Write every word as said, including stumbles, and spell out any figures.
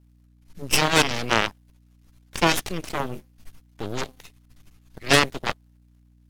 Joanna, please confirm the look. Red